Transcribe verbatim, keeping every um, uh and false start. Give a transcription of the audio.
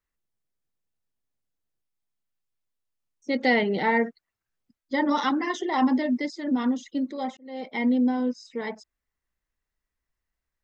সেটাই। আর জানো, আমরা আসলে আমাদের দেশের মানুষ কিন্তু আসলে অ্যানিমালস রাইটস